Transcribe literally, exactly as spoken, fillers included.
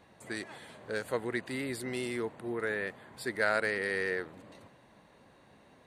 Eh, favoritismi oppure segare